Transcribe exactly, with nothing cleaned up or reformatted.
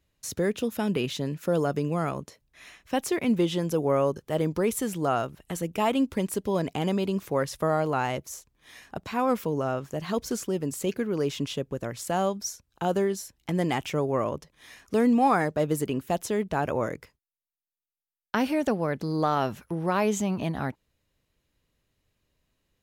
Spiritual Foundation for a Loving World. Fetzer envisions a world that embraces love as a guiding principle and animating force for our lives. A powerful love that helps us live in sacred relationship with ourselves, others, and the natural world. Learn more by visiting Fetzer dot org. I hear the word love rising in our